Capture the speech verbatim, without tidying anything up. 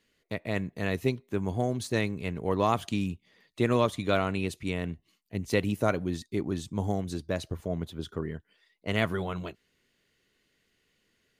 And and I think the Mahomes thing and Orlovsky, Dan Orlovsky got on E S P N and said he thought it was it was Mahomes' best performance of his career. And everyone went